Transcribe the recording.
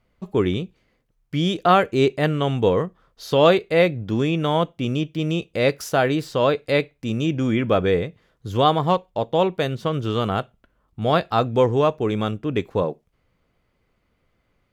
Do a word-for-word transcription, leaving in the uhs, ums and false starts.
কৰি PRAN number ছয় এক দুই ন তিনি তিনি এক চাৰি ছয় এক তিনি দুই ৰ বাবে যোৱা মাহত অটল পেঞ্চন যোজনাত মই আগবঢ়োৱা পৰিমাণটো দেখুৱাওক